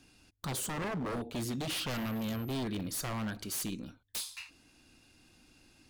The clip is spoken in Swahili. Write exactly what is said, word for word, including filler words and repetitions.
Kasorobo ukizidisha na mia mbili ni sawa na tisini.